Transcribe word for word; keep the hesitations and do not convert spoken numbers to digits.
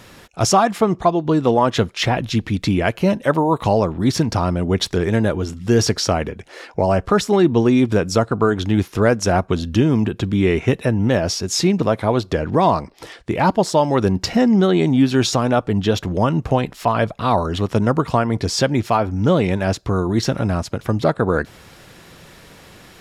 Aside from probably the launch of ChatGPT, I can't ever recall a recent time in which the internet was this excited. While I personally believed that Zuckerberg's new Threads app was doomed to be a hit and miss, it seemed like I was dead wrong. The app saw more than ten million users sign up in just one point five hours, with the number climbing to seventy-five million as per a recent announcement from Zuckerberg.